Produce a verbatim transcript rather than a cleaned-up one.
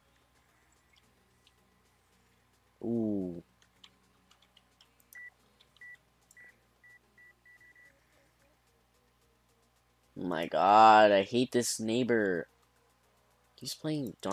Ooh. My god, I hate this neighbor. He's playing dark.